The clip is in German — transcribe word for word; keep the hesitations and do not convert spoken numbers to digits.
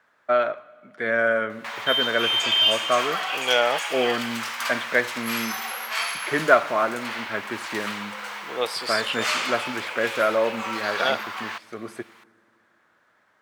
Äh, der ich habe ja 'ne relativ dunkle Hautfarbe Ja. und entsprechend Kinder vor allem sind halt bisschen ich weiß Rassistisch. nicht, lassen sich Späße erlauben, die halt Ja. eigentlich nicht so lustig